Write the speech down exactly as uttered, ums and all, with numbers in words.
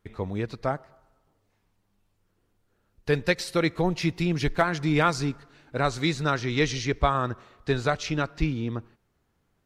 Komu je to tak? Ten text, ktorý končí tým, že každý jazyk raz vyzná, že Ježiš je Pán, ten začína tým,